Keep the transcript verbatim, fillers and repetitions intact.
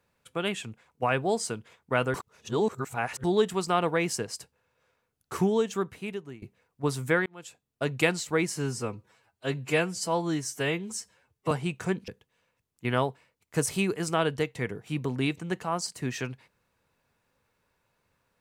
Explanation. Why Wilson? Rather, Coolidge was not a racist. Coolidge repeatedly was very much against racism, against all these things, but he couldn't, you know, because he is not a dictator. He believed in the Constitution.